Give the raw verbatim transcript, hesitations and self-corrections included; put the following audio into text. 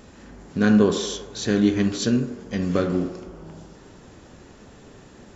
Nandos Sally Hansen and Baggu